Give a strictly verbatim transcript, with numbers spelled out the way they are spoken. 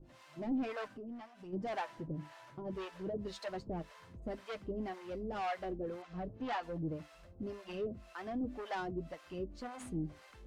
ನಂಗೆ ಹೇಳೋಕೆ ನಂಗೆ ಬೇಜಾರಾಗ್ತಿದೆ, ಆದ್ರೆ ದುರದೃಷ್ಟವಶಾತ್ ಸದ್ಯಕ್ಕೆ ನಮ್ ಎಲ್ಲ ಆರ್ಡರ್ಗಳು ಭರ್ತಿ ಆಗೋಗಿದೆ. ನಿಮ್ಗೆ ಅನನುಕೂಲ ಆಗಿದ್ದಕ್ಕೆ ಕ್ಷಮಿಸಿ.